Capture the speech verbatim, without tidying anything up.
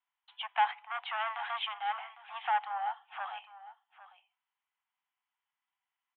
du parc naturel régional Livradois-Forêt.